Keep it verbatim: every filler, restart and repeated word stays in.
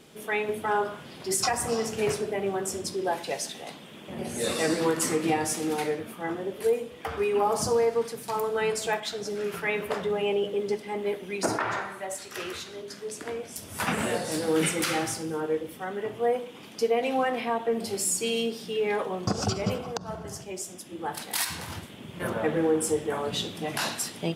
Refrain from discussing this case with anyone since we left yesterday? Yes. Yes. Everyone said yes and nodded affirmatively. Were you also able to follow my instructions and refrain from doing any independent research or investigation into this case? Yes. Everyone said yes and nodded affirmatively. Did anyone happen to see, hear, or read anything about this case since we left yesterday? No. Everyone said no or shook their heads. Thank you.